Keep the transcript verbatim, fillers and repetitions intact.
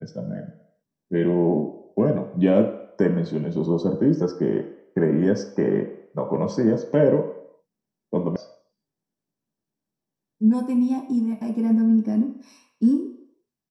exactamente. Pero bueno, ya te mencioné esos dos artistas que creías que no conocías, pero cuando me... No tenía idea de que eran dominicanos y